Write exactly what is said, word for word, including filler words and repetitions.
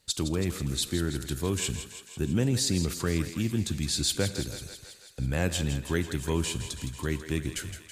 away from the spirit of devotion that many seem afraid even to be suspected of it, imagining great devotion to be great bigotry.